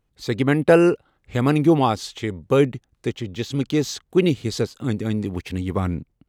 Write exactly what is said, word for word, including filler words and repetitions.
Segmental hemangiomas چھِ بٔڑۍ تہٕ چھِ جسمہٕ کِس کُنہِ حصس أنٛدۍ أنٛدۍ وُچھنہٕ یِوان۔